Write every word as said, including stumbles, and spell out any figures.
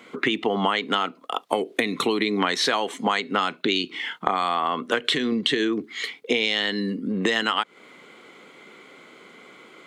People might not, uh, including myself, might not be uh, attuned to, and then I